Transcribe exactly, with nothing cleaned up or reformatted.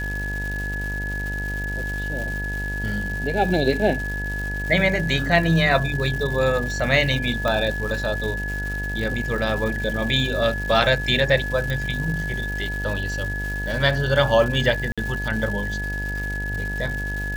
अच्छा। हम्म। देखा आपने, वो देखा है? नहीं मैंने देखा नहीं है अभी, वही तो वो समय नहीं मिल पा रहा है थोड़ा सा, तो ये अभी थोड़ा अवॉइड कर रहा हूँ। अभी बारह तेरह तारीख के बाद मैं फ्री हूँ, फिर देखता हूँ ये सब। मैं मैं तो सोच रहा हूँ हॉल में ही जाके देखूँ थंडर बोल्ट्स, देखते हैं।